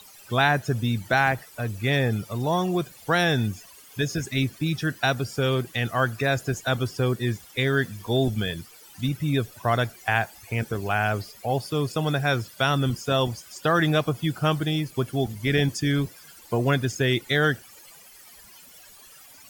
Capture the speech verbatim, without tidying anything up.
Glad to be back again, along with friends. This is a featured episode, and our guest this episode is Eric Goldman, V P of Product at Panther Labs. Also, someone that has found themselves starting up a few companies, which we'll get into. But wanted to say, Eric,